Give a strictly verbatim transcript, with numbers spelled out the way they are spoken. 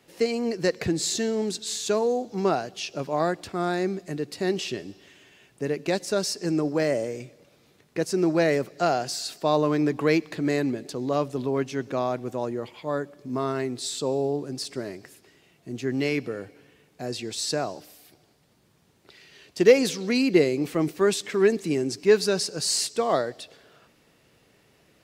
thing that consumes so much of our time and attention that it gets us in the way, gets in the way of us following the great commandment to love the Lord your God with all your heart, mind, soul, and strength, and your neighbor as yourself. Today's reading from First Corinthians gives us a start